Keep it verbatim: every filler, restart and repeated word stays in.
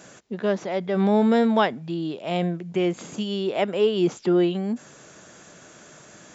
because at the moment what the M the C M A is doing